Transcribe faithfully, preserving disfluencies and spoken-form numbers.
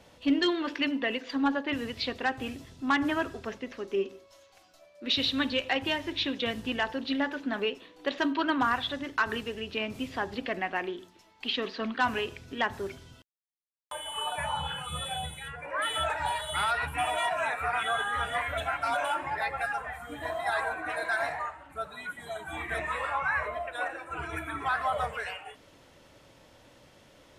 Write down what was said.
हिंदू मुस्लिम दलित समाजातील विविध क्षेत्रातील मान्यवर उपस्थित होते। विशेष म्हणजे ऐतिहासिक शिवजयंती लातूर जिल्ह्यातच नव्हे तर संपूर्ण महाराष्ट्रातील आगळी वेगळी जयंती साजरी करण्यात आली। किशोर सोनकांबळे, लातूर।